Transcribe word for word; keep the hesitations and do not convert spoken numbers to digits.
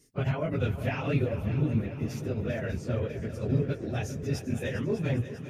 But however, the value of movement is still there. And so if it's a little bit less distance that you're moving,